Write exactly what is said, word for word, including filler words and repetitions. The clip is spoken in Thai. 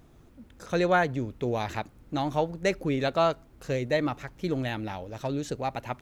เขาเรียกว่าอยู่ตัวครับน้องเขาได้คุยแล้วก็เคยได้มาพักที่โรงแรมเราแล้วเขารู้สึกว่าประทับ